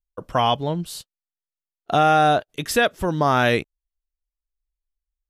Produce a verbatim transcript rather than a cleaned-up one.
problems. Uh, except for my